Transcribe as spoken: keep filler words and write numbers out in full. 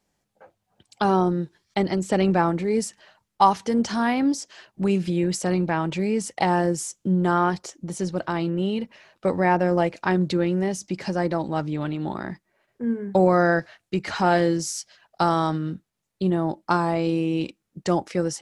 um, and, and setting boundaries, oftentimes we view setting boundaries as not, this is what I need, but rather like, I'm doing this because I don't love you anymore. Mm. Or because, um, you know, I don't feel the